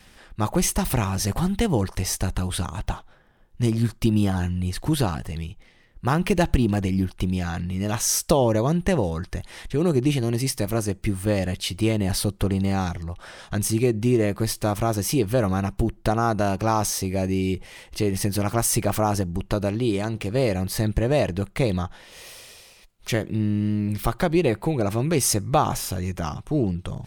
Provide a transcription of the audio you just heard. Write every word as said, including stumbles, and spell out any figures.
Ma questa frase quante volte è stata usata negli ultimi anni? Scusatemi, ma anche da prima degli ultimi anni, nella storia, quante volte? C'è uno che dice non esiste frase più vera e ci tiene a sottolinearlo, anziché dire questa frase, sì è vero, ma è una puttanata classica di, cioè nel senso la classica frase buttata lì è anche vera, è un sempreverde, ok, ma cioè mh, fa capire che comunque la fanbase è bassa di età, punto.